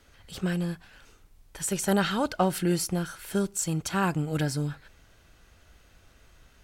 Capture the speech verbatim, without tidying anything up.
Ich meine, dass sich seine Haut auflöst nach vierzehn Tagen oder so.